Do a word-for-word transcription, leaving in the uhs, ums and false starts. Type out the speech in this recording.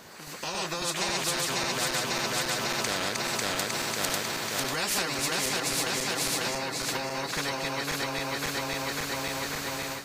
The rest of the